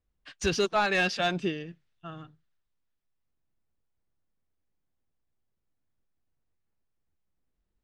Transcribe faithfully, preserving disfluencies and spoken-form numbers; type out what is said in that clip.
只是锻炼身体。嗯